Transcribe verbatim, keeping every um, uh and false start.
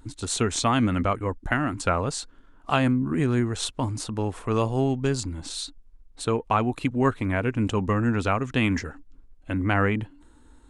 As to Sir Simon about your parents, Alice, I am really responsible for the whole business, so I will keep working at it until Bernard is out of danger, and married,